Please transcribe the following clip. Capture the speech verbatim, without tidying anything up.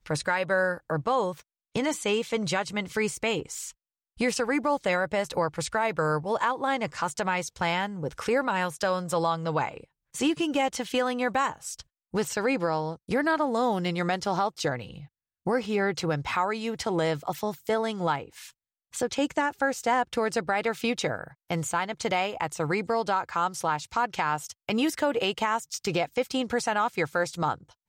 prescriber, or both in a safe and judgment-free space. Your Cerebral therapist or prescriber will outline a customized plan with clear milestones along the way, so you can get to feeling your best. With Cerebral, you're not alone in your mental health journey. We're here to empower you to live a fulfilling life. So take that first step towards a brighter future and sign up today at Cerebral.com slash podcast and use code ACAST to get fifteen percent off your first month.